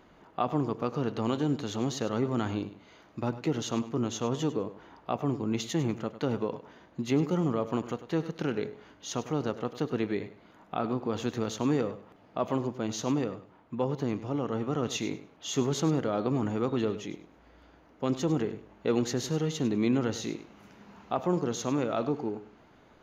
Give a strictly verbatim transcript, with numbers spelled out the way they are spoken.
आपणको पाखरे धनजनित समस्या रहिबो नाही। भाग्यर संपूर्ण सहयोग आपनको निश्चय ही प्राप्त हेबो। जो कारण आपण प्रत्येक क्षेत्र में सफलता प्राप्त करेंगे। आगक आसुथिबा समय आपणको पई समय बहुत ही भल रहिबार अछि। शुभ समय आगमन हेबाकु जाउछि। पंचम एवं शेष रही मीन राशि। आपणकर समय आगक